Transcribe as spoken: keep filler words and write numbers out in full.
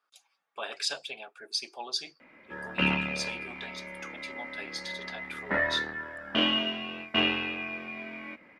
By accepting our privacy policy, you can save your data for twenty-one days to detect frauds.